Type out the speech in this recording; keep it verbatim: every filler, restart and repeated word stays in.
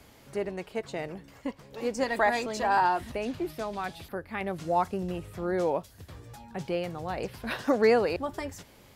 did in the kitchen. You did a great job. Thank you so much for kind of walking me through a day in the life, really. Well, thanks.